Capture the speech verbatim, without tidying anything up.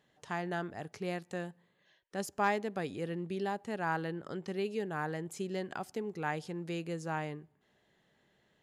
teilnahm, erklärte, dass beide bei ihren bilateralen und regionalen Zielen auf dem gleichen Wege seien.